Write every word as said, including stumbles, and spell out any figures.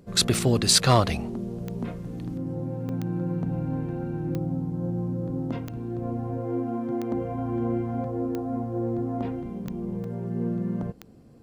before discarding.